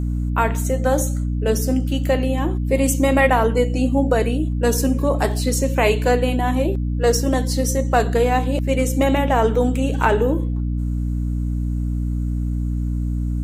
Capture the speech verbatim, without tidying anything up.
आठ से दस लहसुन की कलियां। फिर इसमें मैं डाल देती हूँ बरी। लहसुन को अच्छे से फ्राई कर लेना है। लहसुन अच्छे से पक गया है। फिर इसमें मैं डाल दूंगी आलू।